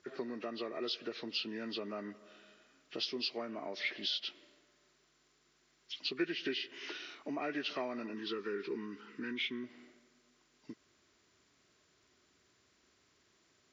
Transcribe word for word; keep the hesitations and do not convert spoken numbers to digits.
und dann soll alles wieder funktionieren, sondern dass du uns Räume aufschließt. So bitte ich dich um all die Trauernden in dieser Welt, um Menschen,